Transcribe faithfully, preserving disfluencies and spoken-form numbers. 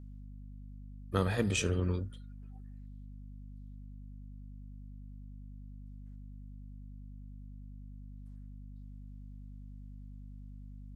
ما بحبش الهنود.